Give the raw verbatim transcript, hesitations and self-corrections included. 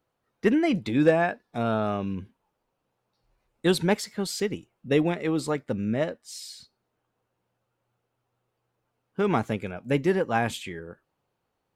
Didn't they do that? Um, it was Mexico City. They went. It was like the Mets. Who am I thinking of? They did it last year.